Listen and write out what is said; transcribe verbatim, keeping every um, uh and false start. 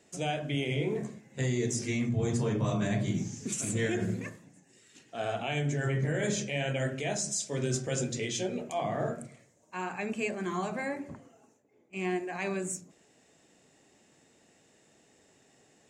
That being... Hey, it's Game Boy Toy Bob Mackey. I'm here. uh, I am Jeremy Parrish, and our guests for this presentation are... Uh, I'm Caitlin Oliver, and I was...